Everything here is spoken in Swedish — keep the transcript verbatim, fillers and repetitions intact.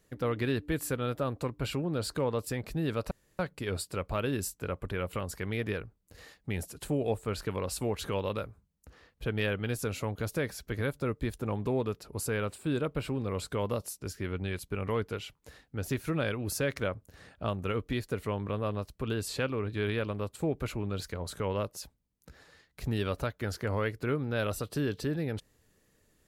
har gripits sedan ett antal personer skadats i en knivattack i östra Paris, det rapporterar franska medier. Minst två offer ska vara svårt skadade. Premiärministern Jean Castex bekräftar uppgiften om dådet och säger att fyra personer har skadats, det skriver nyhetsbyrån Reuters. Men siffrorna är osäkra. Andra uppgifter från bland annat poliskällor gör gällande att två personer ska ha skadats. Knivattacken ska ha ägt rum nära satirtidningen